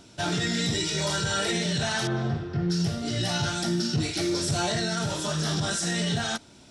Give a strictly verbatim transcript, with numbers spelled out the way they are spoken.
Na mimi nikiwa na hela, ila nikikosa hela wafuata masela.